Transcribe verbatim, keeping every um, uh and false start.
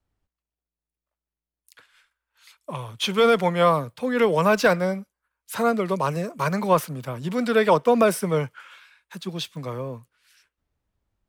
어, 주변에 보면 통일을 원하지 않는 사람들도 많이, 많은 것 같습니다. 이분들에게 어떤 말씀을 해주고 싶은가요?